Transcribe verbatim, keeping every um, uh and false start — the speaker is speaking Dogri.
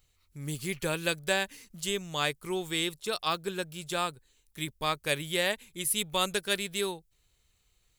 मिगी डर लगदा ऐ जे माइक्रोवेव च अग्ग लग्गी जाह्‌ग। कृपा करियै इस्सी बंद करी देओ।